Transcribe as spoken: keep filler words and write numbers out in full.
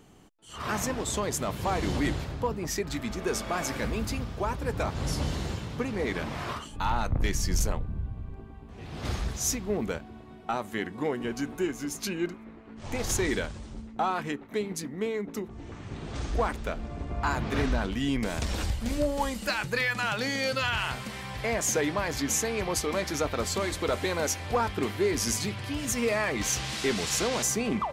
As emoções na Fire Whip podem ser divididas basicamente em quatro etapas. Primeira, a decisão. Segunda, a vergonha de desistir. Terceira, arrependimento. Quarta, adrenalina. Muita adrenalina! Essa e mais de cem emocionantes atrações por apenas quatro vezes de quinze reais. Emoção assim